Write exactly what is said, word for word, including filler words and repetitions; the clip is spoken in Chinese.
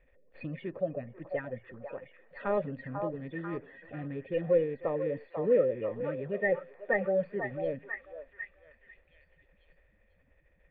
情绪控管不佳的主管，差到什么程度呢？就是呃每天会抱怨所有的人呢，也会在办公室里面